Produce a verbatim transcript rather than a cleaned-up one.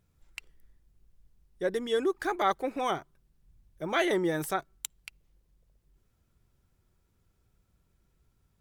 Yɛde mmienu ka baako ho a ɛma yɛn mmiɛnsa.